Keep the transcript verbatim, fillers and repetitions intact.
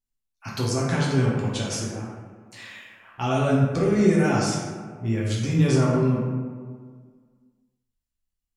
A to za každého počasia. Ale len prvý raz je vždy nezabudnú.